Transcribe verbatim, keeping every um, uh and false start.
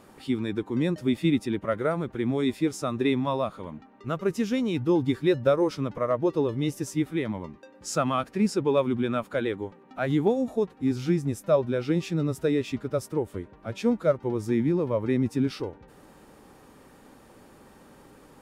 Архивный документ в эфире телепрограммы «Прямой эфир» с Андреем Малаховым. На протяжении долгих лет Дорошина проработала вместе с Ефремовым. Сама актриса была влюблена в коллегу, а его уход из жизни стал для женщины настоящей катастрофой, о чем Карпова заявила во время телешоу.